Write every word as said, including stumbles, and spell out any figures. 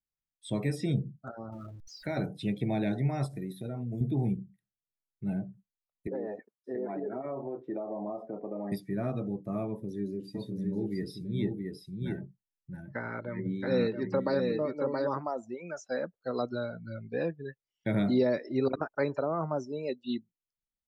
Só que assim, Ah, cara, tinha que malhar de máscara, isso era muito ruim, né? é, Você eu, malhava, tirava a máscara para dar uma respirada, botava, fazia para exercício de fazer novo e exercício assim de ia, novo e assim ia, né? né? caramba. É, Aí, eu trabalhava aí, no, no, no armazém nessa época lá da, da Ambev, né? aham, E, é, e lá para entrar no armazém é de